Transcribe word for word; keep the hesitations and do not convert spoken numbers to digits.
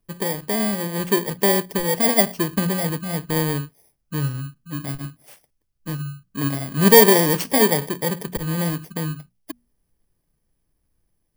어떤 어떤 어떤 하나같이 궁금하긴 하고, 음, 뭔가, 음, 뭔가 무대의 스타일이 어떻, 어떻다면은